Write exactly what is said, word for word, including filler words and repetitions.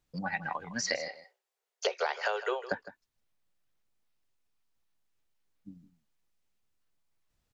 ngoài Hà Nội thì nó sẽ chặt lại hơn đúng không?